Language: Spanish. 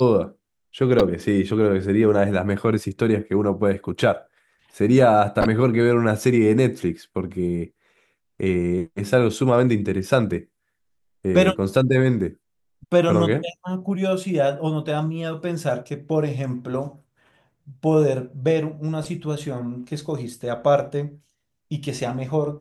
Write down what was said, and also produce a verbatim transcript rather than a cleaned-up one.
duda. Yo creo que sí, yo creo que sería una de las mejores historias que uno puede escuchar. Sería hasta mejor que ver una serie de Netflix, porque eh, es algo sumamente interesante, Pero, eh, constantemente. pero ¿Perdón no te qué? da curiosidad o no te da miedo pensar que, por ejemplo, poder ver una situación que escogiste aparte y que sea mejor